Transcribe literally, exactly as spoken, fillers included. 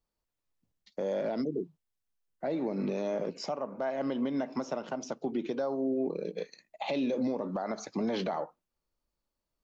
آه، اعمله. ايوه، آه، اتسرب بقى، اعمل منك مثلا خمسة كوبي كده وحل امورك بقى نفسك، ملناش دعوه.